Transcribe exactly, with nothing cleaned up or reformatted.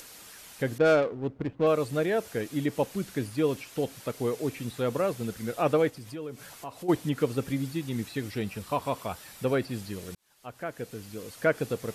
Когда вот пришла разнарядка или попытка сделать что-то такое очень своеобразное, например, а давайте сделаем охотников за привидениями всех женщин, ха-ха-ха, давайте сделаем. А как это сделать? Как это прописать?